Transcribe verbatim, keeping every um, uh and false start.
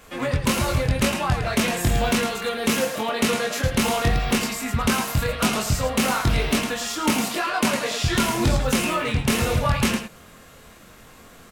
Whip, I'm getting it white, I guess. My girl's gonna trip on it, gonna trip on it. When she sees my outfit, I'm a soul rocket. The shoes, gotta wear the shoes. No, it's bloody in the white.